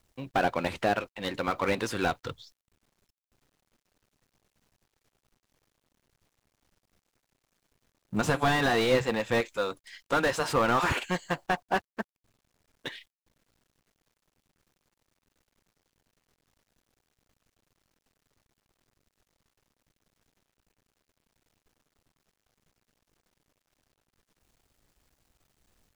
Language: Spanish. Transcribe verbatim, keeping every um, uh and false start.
para conectar en el tomacorriente sus laptops. No se pone en la diez, en efecto. ¿Dónde está su honor?